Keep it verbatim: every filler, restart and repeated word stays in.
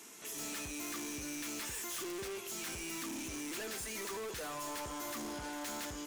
Shake it, let me see you go down.